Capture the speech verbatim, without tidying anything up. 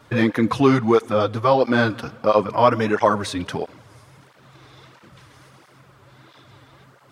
and conclude with the development of an automated harvesting tool.